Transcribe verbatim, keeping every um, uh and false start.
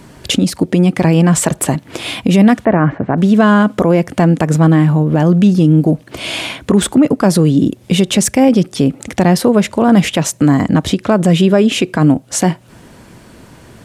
akční skupině Krajina srdce. Žena, která se zabývá projektem takzvaného well-beingu. Průzkumy ukazují, že české děti, které jsou ve škole nešťastné, například zažívají šikanu, se